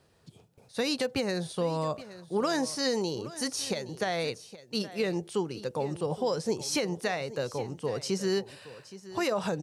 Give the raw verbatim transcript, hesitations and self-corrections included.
所以就变成说，无论是你之前在立院助理的工作，或者是你现在的工作，其实会有很